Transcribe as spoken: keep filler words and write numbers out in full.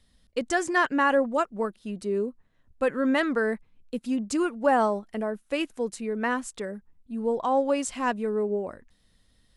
It does not matter what work you do, but remember, if you do it well and are faithful to your master, you will always have your reward.